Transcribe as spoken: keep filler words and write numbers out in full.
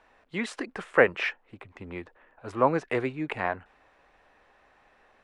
You stick to French, he continued, as long as ever you can.